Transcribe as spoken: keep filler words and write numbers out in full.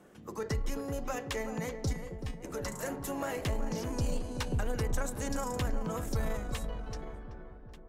You go to give me bad energy. You go to turn to my enemy. I know they trust in no one, no friends.